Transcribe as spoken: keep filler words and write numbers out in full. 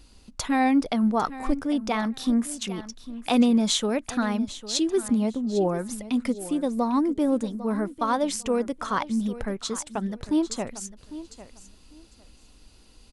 turned and walked quickly down King Street, and in a short time she was near the wharves and could see the long building where her father stored the cotton he purchased from the planters.